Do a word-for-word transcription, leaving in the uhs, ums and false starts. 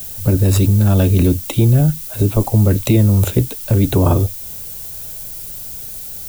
per designar la guillotina es va convertir en un fet habitual.